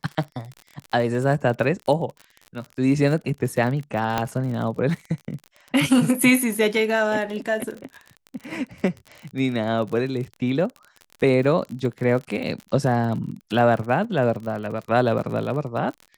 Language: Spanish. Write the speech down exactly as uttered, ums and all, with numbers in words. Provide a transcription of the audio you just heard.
A veces hasta tres. Ojo, no estoy diciendo que este sea mi caso ni nada por el, Sí, sí, se ha llegado a dar el caso. ni nada por el estilo, pero yo creo que, o sea, la verdad, la verdad, la verdad, la verdad, la verdad.